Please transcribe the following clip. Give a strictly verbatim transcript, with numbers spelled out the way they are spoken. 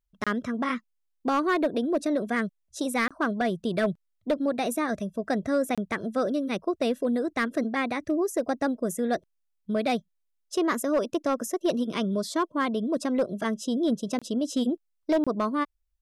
tám tháng ba, bó hoa được đính một trăm lượng vàng, trị giá khoảng bảy tỷ đồng, được một đại gia ở thành phố Cần Thơ dành tặng vợ nhân ngày Quốc tế Phụ nữ tám phần ba đã thu hút sự quan tâm của dư luận. Mới đây, trên mạng xã hội TikTok xuất hiện hình ảnh một shop hoa đính một trăm lượng vàng chín nghìn chín trăm chín mươi chín lên một bó hoa.